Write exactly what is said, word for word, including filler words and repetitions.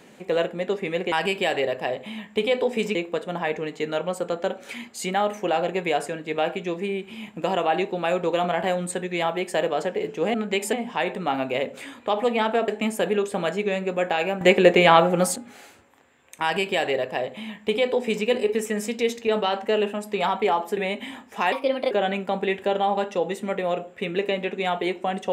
Clerk में तो female के आगे क्या दे रखा है, ठीक है। तो फिजिक एक पचपन हाइट होनी चाहिए, नॉर्मल सतहत्तर, सीना और फुला करके बयासी होनी चाहिए। बाकी जो भी घरवाली कुमाऊं डोगरा मराठा है उन सभी को यहाँ पे एक साढ़े बासठ जो है ना देख सकते हैं हाइट मांगा गया है। तो आप लोग यहाँ पे आप देखते हैं सभी लोग समझ ही गए होंगे, बट आगे हम देख लेते हैं यहाँ पे फ्रेंड्स आगे क्या दे रखा है, ठीक है। तो फिजिकल एफिशिएंसी टेस्ट की हम बात कर ले फ्रेंड्स, तो यहाँ पे आपसे में फाइव किलोमीटर का रनिंग कंप्लीट करना होगा चौबीस मिनट में, और फीमेल कैंडिडेट को यहाँ पे एक पॉइंट